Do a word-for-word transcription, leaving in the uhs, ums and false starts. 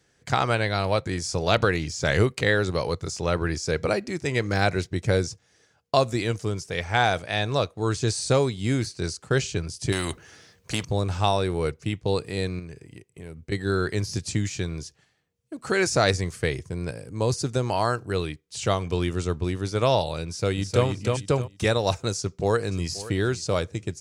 commenting on what these celebrities say. Who cares about what the celebrities say? But I do think it matters because of the influence they have. And look, we're just so used as Christians to people in Hollywood, people in, you know, bigger institutions, you know, criticizing faith, and most of them aren't really strong believers or believers at all. And so you so don't you, don't you don't get a lot of support in these spheres. So I think it's